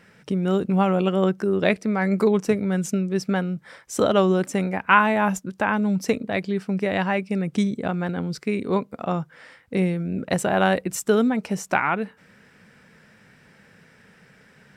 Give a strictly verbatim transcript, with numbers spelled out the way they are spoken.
give med. Nu har du allerede givet rigtig mange gode ting, men sådan, hvis man sidder derude og tænker, ah, jeg, der er nogle ting, der ikke lige fungerer, jeg har ikke energi, og man er måske ung, og øhm, altså er der et sted, man kan starte?